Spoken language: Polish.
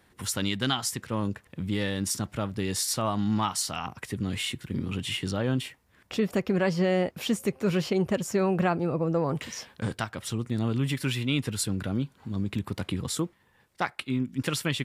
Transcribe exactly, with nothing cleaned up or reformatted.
powstanie jedenasty krąg, więc naprawdę jest cała masa aktywności, którymi możecie się zająć. Czy w takim razie wszyscy, którzy się interesują grami, mogą dołączyć? E, tak, absolutnie. Nawet ludzie, którzy się nie interesują grami. Mamy kilku takich osób. Tak, interesowanie się